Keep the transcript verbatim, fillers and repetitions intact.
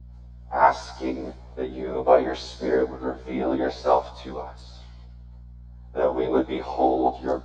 asking that you, by your Spirit, would reveal yourself to us, that we would behold your